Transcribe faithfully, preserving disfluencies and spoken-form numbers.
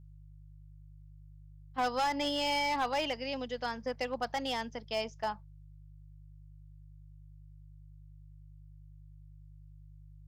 हवा नहीं है, हवा ही लग रही है मुझे तो आंसर। तेरे को पता नहीं आंसर क्या है इसका?